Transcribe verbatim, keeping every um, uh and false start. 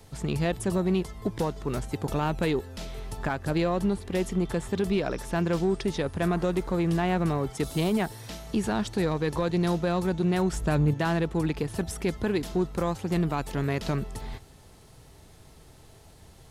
Bosni i Hercegovini u potpunosti poklapaju. Kakav je odnos predsjednika Srbije Aleksandra Vučića prema Dodikovim najavama odcijepljenja i zašto je ove godine u Beogradu neustavni dan Republike Srpske prvi put proslavljen vatrometom?